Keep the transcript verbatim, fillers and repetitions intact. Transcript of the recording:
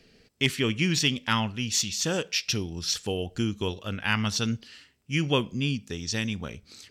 If you're using our Leasey search tools for Google and Amazon, you won't need these anyway.